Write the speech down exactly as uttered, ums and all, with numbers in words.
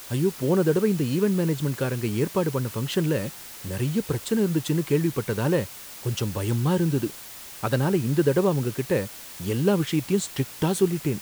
ஐயோ, போன தடவ இந்த ஈவென்ட் மேனேஜ்மென்ட்காரங்க ஏற்பாடு பண்ண ஃபங்ஷன்ல நறைய பிரச்சனை இருந்துச்சுன்னு கேள்விப்பட்டதால கொஞ்சம் பயமா இருந்தது. அதனால இந்த தடவ அவங்க கிட்ட எல்லா விஷயத்தையும் ஸ்ட்ரிக்ட்டா சொல்லிட்டேன்.